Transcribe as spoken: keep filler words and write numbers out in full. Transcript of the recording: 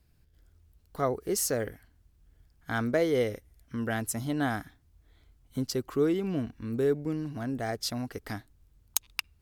Kwaw Eser amba yɛ mbrantehen a nkyekuro yi mu mbabun hɔn daakye ho keka.